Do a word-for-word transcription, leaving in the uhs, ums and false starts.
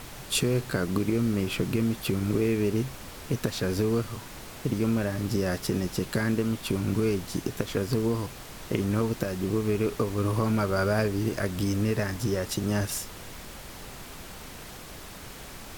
Cweka guri omu maisho g'emicungwa ebiri etashazibweho eri omu rangi ya kinekye kandi emicungwa egi etashazibweho eine obutaagi bubiri oburiho amababi abiri againe erangi ya kinyaatsi.